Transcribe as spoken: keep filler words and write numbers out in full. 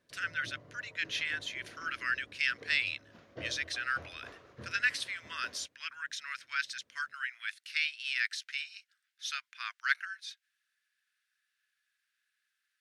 Time there's a pretty good chance you've heard of our new campaign, Music's in Our Blood. For the next few months, Bloodworks Northwest is partnering with K E X P, Sub Pop Records,